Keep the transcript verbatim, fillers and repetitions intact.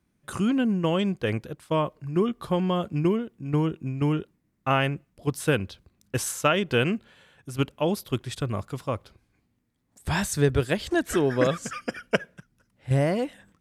Grüne neun denkt etwa null Komma null null null eins Prozent. Es sei denn, es wird ausdrücklich danach gefragt. Was? Wer berechnet sowas? Hä?